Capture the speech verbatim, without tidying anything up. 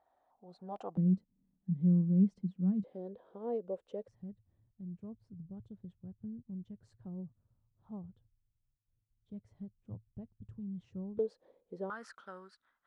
was not obeyed, and Hale raised his right hand high above Jack's head and dropped the butt of his weapon on Jack's skull, hard. Jack's head dropped back between his shoulders, his eyes closed,